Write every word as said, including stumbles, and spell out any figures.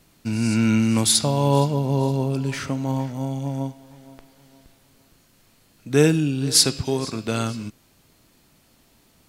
نسال شما دل سپردم